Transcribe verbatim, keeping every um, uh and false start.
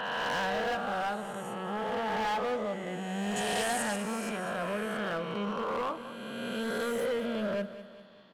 lados donde quieran, ahí donde el sabor es el auténtico.